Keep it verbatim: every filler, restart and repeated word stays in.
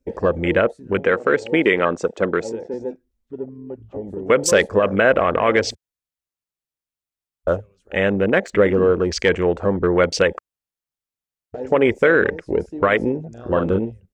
Club Meetup with their first meeting on September sixth. Website Club met on August fifth, and the next regularly scheduled Homebrew website twenty-third with Brighton, London,